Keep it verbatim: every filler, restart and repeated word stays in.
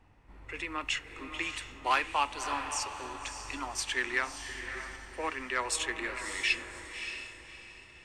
pretty much complete bipartisan support in Australia for India-Australia relation.